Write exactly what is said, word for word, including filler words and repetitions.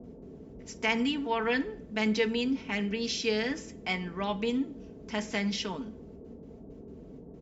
Stanley Warren, Benjamin Henry Sheares and Robin Tessensohn.